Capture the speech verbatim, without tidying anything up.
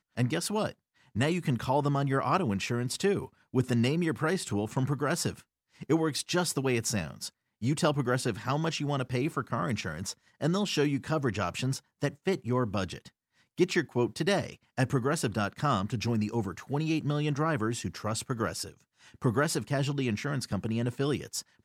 And guess what? Now you can call them on your auto insurance too with the Name Your Price tool from Progressive. It works just the way it sounds. You tell Progressive how much you want to pay for car insurance, and they'll show you coverage options that fit your budget. Get your quote today at Progressive dot com to join the over twenty-eight million drivers who trust Progressive. Progressive Casualty Insurance Company and Affiliates.